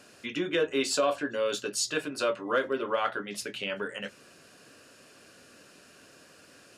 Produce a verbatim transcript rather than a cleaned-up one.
you do get a softer nose that stiffens up right where the rocker meets the camber, and it